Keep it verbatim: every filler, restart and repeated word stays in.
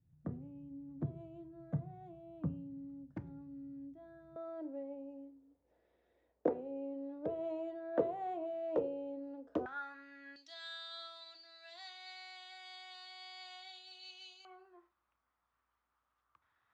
Rain, rain, rain, come down, rain. Rain, rain, rain, come down, rain.